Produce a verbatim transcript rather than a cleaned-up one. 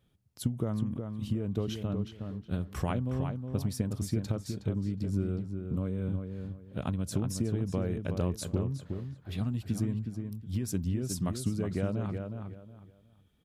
Zugang, Zugang hier in Deutschland, hier in Deutschland äh, Primal, Primal, was mich sehr interessiert, mich sehr interessiert hat, irgendwie diese, diese neue, neue äh, Animationsserie bei Adult Swim. Swim. Habe ich auch noch nicht gesehen. Years and Years, magst du sehr gerne. gerne.